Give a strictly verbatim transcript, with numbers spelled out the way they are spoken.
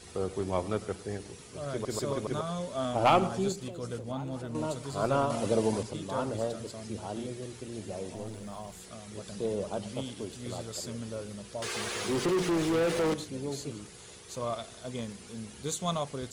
कोई मावनत करते हैं तो हराम चीज खाना अगर वो मुसलमान है तो किसी हाल में भी उनके लिए जायज़ नहीं, उससे हर शख्स को इस्तेमाल। दूसरी चीज़ ये है तो चीज़ों की So uh, again, in this one operates